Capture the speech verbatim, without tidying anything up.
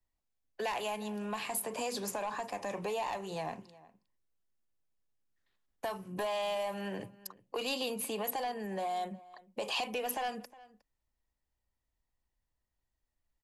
لا يعني ما حسيتهاش بصراحة كتربية قوي يعني. طب آم، قوليلي انتي مثلا، آم، بتحبي مثلا